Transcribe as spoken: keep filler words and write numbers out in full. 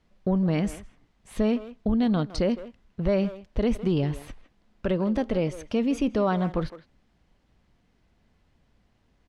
un mes, C, una noche, D, tres días. Pregunta tres. ¿Qué visitó Ana por